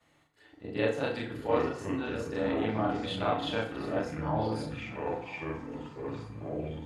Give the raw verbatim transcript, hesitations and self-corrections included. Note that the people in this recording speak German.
Der derzeitige Vorsitzende ist der ehemalige Stabschef des Weißen Hauses.